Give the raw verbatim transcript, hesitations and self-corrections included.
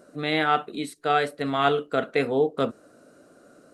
में आप इसका इस्तेमाल करते हो कभी?